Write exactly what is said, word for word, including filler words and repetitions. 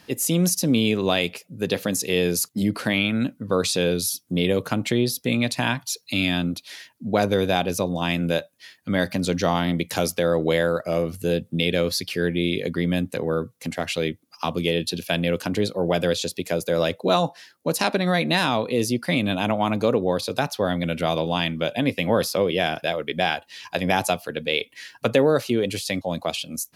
It seems to me like the difference is Ukraine versus NATO countries being attacked, and whether that is a line that Americans are drawing because they're aware of the NATO security agreement that we're contractually obligated to defend NATO countries, or whether it's just because they're like, well, what's happening right now is Ukraine and I don't want to go to war, so that's where I'm going to draw the line. But anything worse, oh yeah, that would be bad. I think that's up for debate. But there were a few interesting polling questions.